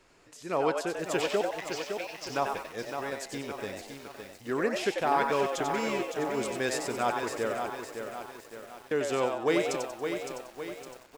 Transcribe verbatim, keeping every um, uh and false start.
You know, it's a, it's a show, it's a show, it's nothing, in the grand scheme of things. You're in Chicago, to me, it was missed to not put Derek. There's a way to, wait, wait, wait.